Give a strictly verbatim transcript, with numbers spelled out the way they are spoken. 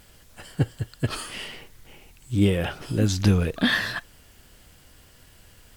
Yeah, let's do it.